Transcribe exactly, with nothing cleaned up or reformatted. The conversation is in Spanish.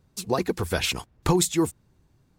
like a professional. Post your